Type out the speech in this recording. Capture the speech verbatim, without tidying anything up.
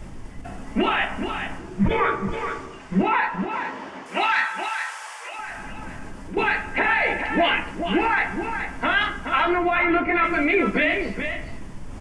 What? What? What? What? What? What? What? What? Hey! What? What? What? Huh? I don't know why you're looking up at me, bitch.